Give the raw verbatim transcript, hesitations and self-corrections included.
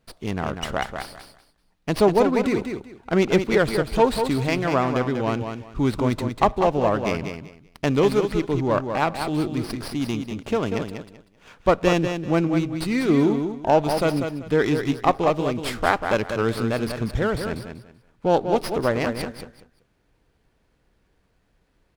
in our tracks. And so what do we do? I mean, if we are supposed to hang around everyone who is going to up-level our game, and those are the people who are absolutely succeeding in killing it, but then when we do, all of a sudden there is the up-leveling trap that occurs, and that is comparison. Well, what's the right answer?